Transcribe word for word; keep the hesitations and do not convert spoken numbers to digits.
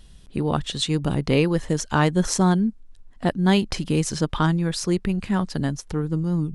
He watches you by day with his eye the sun. At night he gazes upon your sleeping countenance through the moon.